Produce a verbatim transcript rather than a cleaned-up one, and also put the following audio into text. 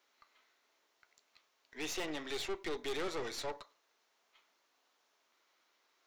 В весеннем лесу пил березовый сок.